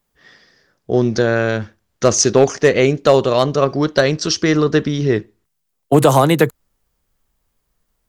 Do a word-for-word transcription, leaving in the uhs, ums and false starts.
Und äh, dass sie doch den einen oder anderen guten Einzelspieler dabei haben. Oder habe ich den